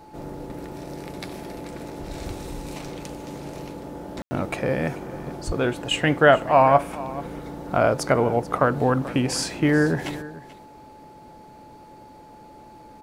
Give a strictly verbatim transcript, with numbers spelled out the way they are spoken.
Okay, so there's the shrink wrap off. Uh, it's got a little cardboard piece here.